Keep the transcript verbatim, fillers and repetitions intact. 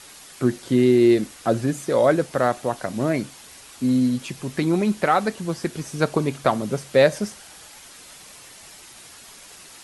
Porque às vezes você olha para a placa-mãe e, tipo, tem uma entrada que você precisa conectar uma das peças.